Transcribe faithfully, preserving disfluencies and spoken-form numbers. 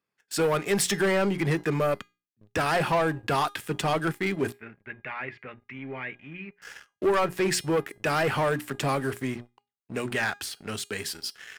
So on Instagram, you can hit them up, diehard dot photography with the, the die spelled D Y E, or on Facebook, diehard photography, no gaps, no spaces.